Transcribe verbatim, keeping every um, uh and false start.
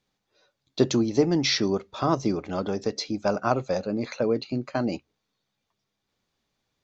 Dydw i ddim yn siŵr pa ddiwrnod oeddet ti fel arfer yn ei chlywed hi'n canu.